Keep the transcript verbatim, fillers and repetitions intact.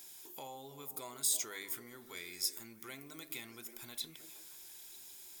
all who have gone astray from your ways, and bring them again with penitent